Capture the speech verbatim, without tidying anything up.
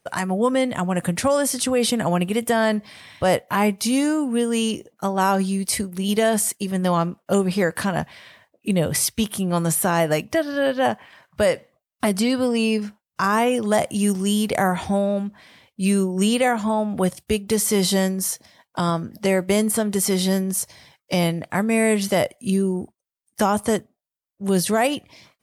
I'm a woman. I want to control the situation. I want to get it done. But I do really allow you to lead us, even though I'm over here kind of, you know, speaking on the side, like da, da, da, da. But I do believe I let you lead our home. You lead our home with big decisions. Um, there have been some decisions in our marriage that you thought that was right.